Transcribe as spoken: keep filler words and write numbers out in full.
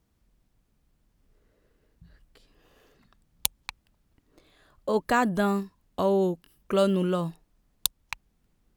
Okadin ou klonu lo.